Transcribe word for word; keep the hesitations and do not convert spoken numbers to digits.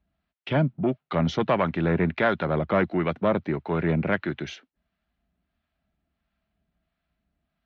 Camp Bukkan sotavankileirin käytävällä kaikuivat vartiokoirien räkytys.